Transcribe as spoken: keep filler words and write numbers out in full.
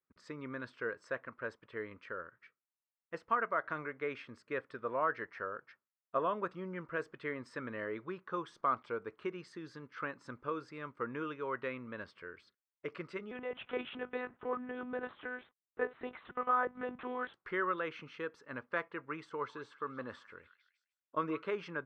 senior minister at Second Presbyterian Church. As part of our congregation's gift to the larger church, along with Union Presbyterian Seminary, we co-sponsor the Kitty Susan Trent Symposium for Newly Ordained Ministers, a continuing education event for new ministers that seeks to provide mentors, peer relationships, and effective resources for ministry. On the occasion of